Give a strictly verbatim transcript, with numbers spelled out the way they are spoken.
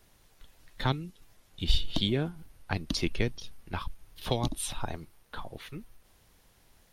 Kann ich hier ein Ticket nach Pforzheim kaufen?